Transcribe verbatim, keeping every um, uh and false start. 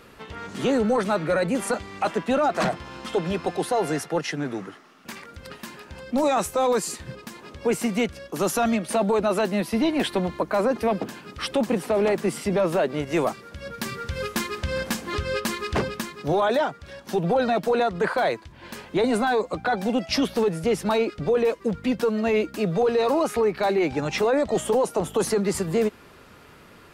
Ею можно отгородиться от оператора, чтобы не покусал за испорченный дубль. Ну и осталось посидеть за самим собой на заднем сиденье, чтобы показать вам, что представляет из себя задний диван. Вуаля! Футбольное поле отдыхает. Я не знаю, как будут чувствовать здесь мои более упитанные и более рослые коллеги, но человеку с ростом сто семьдесят девять